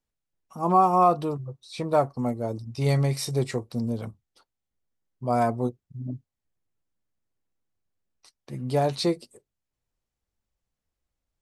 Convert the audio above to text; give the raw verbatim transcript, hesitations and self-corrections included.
Ama aa, dur bak, şimdi aklıma geldi. D M X'i de çok dinlerim. Baya bu gerçek